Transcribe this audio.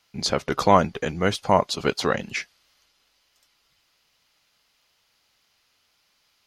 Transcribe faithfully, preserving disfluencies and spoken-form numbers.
populations have declined in most parts of its range.